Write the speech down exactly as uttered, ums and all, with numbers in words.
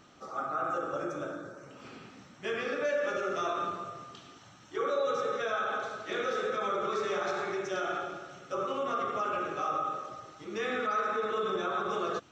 ఆ టార్చర్ భరించలేదు. మేము వెళ్ళిపోయే పెద్దలు కాదు. ఎవడో చెప్పా ఏడో చెప్పేవాడు పోసే ఆశ్రయించా డబ్బులు నాకు ఇంపార్టెంట్ కాదు. ఇన్నేళ్ళు రాజకీయంలో మేము వ్యాపారంలో